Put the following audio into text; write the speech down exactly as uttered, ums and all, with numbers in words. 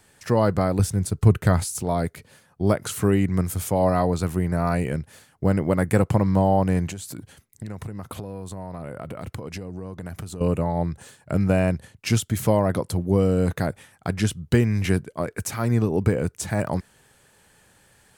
destroyed by listening to podcasts like Lex Friedman for four hours every night, and when when I get up on a morning, just you know, putting my clothes on, I, I'd, I'd put a Joe Rogan episode on, and then just before I got to work, I I'd just binge a, a tiny little bit of ten on.